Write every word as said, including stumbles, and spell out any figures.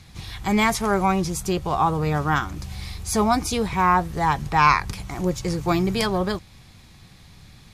And that's where we're going to staple all the way around. So once you have that back, which is going to be a little bit